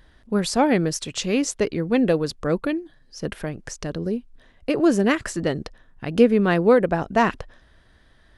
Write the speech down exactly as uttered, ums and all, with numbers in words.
"We're sorry, Mister Chase, that your window was broken," said Frank steadily. "It was an accident. I give you my word about that."